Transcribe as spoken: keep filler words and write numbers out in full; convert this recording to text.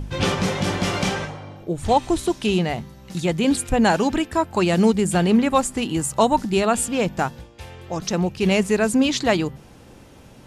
U fokusu Kine, jedinstvena rubrika koja nudi zanimljivosti iz ovog dijela svijeta, o čemu Kinezi razmišljaju,